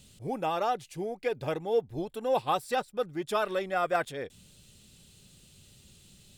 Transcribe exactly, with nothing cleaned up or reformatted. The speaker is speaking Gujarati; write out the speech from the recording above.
હું નારાજ છું કે ધર્મો ભૂતનો હાસ્યાસ્પદ વિચાર લઈને આવ્યા છે.